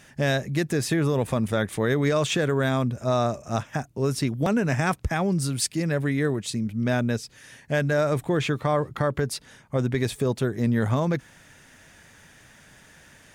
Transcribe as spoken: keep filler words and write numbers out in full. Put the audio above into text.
Uh, get this. Here's a little fun fact for you. We all shed around, uh, a ha- let's see, one and a half pounds of skin every year, which seems madness. And, uh, of course, your car- carpets are the biggest filter in your home.